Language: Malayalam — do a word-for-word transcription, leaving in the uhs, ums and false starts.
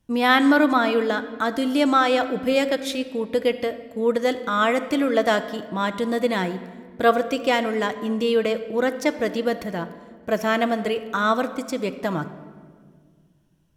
മ്യാൻമറുമായുള്ള അതുല്യമായ ഉഭയകക്ഷി കൂട്ടുകെട്ട് കൂടുതൽ ആഴത്തിലുള്ളതാക്കി മാറ്റുന്നതിനായി പ്രവർത്തിക്കാനുള്ള ഇന്ത്യയുടെ ഉറച്ച പ്രതിബദ്ധത പ്രധാനമന്ത്രി ആവർത്തിച്ച് വ്യക്തമാക്കി.